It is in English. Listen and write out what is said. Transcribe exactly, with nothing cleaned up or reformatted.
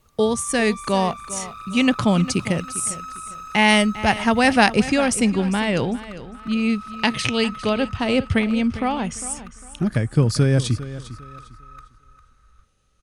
also, also got, got unicorn, unicorn tickets. tickets. And but however, however, if you're a single you're male, a single male, you've actually, actually got to pay a premium price. price. Okay, cool. So actually.